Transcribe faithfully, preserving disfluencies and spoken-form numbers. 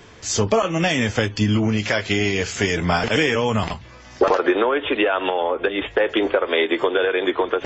Però non è in effetti l'unica che è ferma, è vero o no? Guardi, noi ci diamo degli step intermedi con delle rendicontazioni